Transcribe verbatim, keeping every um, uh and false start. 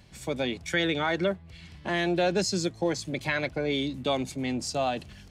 for the trailing idler. And uh, this is, of course, mechanically done from inside.